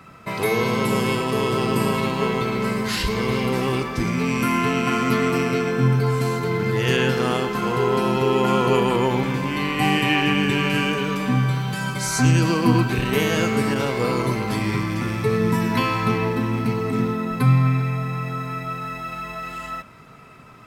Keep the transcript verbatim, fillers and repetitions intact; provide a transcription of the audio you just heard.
Силу гребня волны.